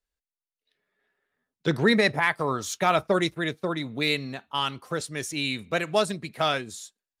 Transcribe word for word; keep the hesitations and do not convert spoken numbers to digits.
The Green Bay Packers got a thirty-three to thirty win on Christmas Eve, but it wasn't because